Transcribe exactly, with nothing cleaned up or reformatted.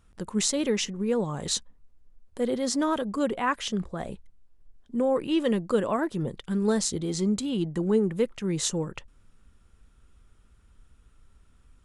The Crusader should realize that it is not a good action play, nor even a good argument unless it is indeed the winged victory sort.